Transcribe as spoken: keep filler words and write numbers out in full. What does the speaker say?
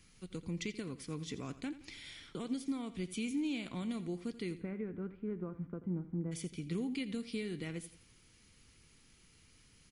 tokom čitavog svog života, odnosno preciznije one obuhvataju period od hiljadu osamsto osamdeset druge do hiljadu devetsto